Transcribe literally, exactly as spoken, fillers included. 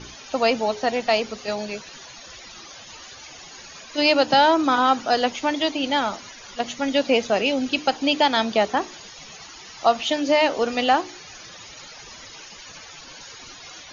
तो भाई बहुत सारे टाइप होते होंगे। तो ये बता, महा लक्ष्मण जो थी ना, लक्ष्मण जो थे सॉरी, उनकी पत्नी का नाम क्या था? ऑप्शंस है उर्मिला,